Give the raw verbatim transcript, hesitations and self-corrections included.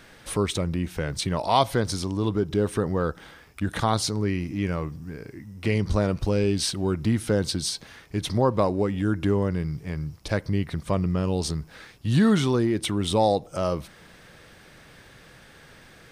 first on defense. You know, offense is a little bit different where you're constantly, you know, game planning plays, where defense is, it's more about what you're doing and, and technique and fundamentals. And usually it's a result of